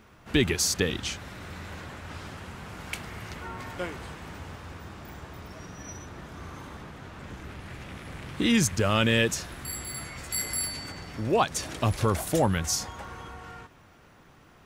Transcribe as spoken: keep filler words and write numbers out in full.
biggest stage. Thanks. He's done it. What a performance.